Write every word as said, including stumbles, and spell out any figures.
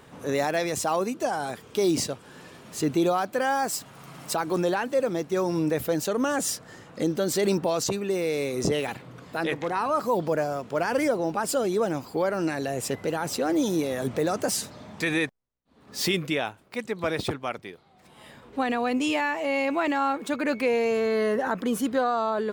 de Arabia Saudita, ¿qué hizo? Se tiró atrás, sacó un delantero, metió un defensor más, entonces era imposible llegar. Tanto por abajo o por, por arriba como pasó, y bueno, jugaron a la desesperación y eh, al pelotazo. Cintia, ¿qué te pareció el partido? Bueno, buen día. Eh, bueno, yo creo que al principio